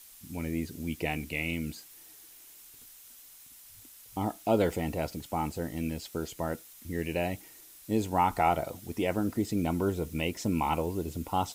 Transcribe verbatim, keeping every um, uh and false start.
one of these weekend games. Our other fantastic sponsor in this first part here today is Rock Auto. With the ever-increasing numbers of makes and models, it is impossible